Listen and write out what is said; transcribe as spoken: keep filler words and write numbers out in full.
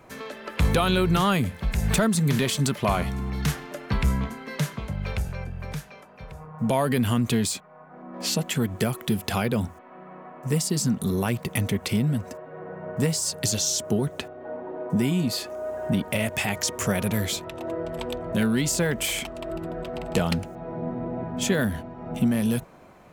Download now. Terms and conditions apply. Bargain hunters. Such a reductive title. This isn't light entertainment. This is a sport. These, the apex predators. Their research, done. Sure, he may look